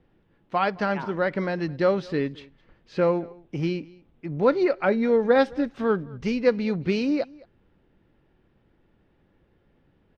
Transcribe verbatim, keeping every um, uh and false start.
Five times yeah. the recommended dosage. So he, what do you, are you arrested for D W B?